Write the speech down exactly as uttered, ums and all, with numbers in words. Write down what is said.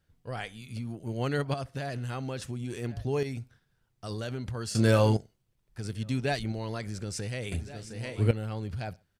Right. You, you wonder about that, and how much will you employ eleven personnel? Because if you do that, you're more likely he's going to say, hey, he's gonna say, hey, we're going to only have